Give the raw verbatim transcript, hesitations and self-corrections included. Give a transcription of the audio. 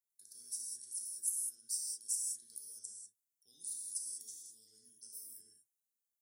которое содержится в представленном сегодня Совету докладе, полностью противоречит положению в Дарфуре.